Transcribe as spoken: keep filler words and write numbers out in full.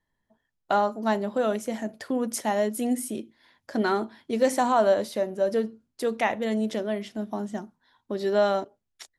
呃，我感觉会有一些很突如其来的惊喜，可能一个小小的选择就就改变了你整个人生的方向。我觉得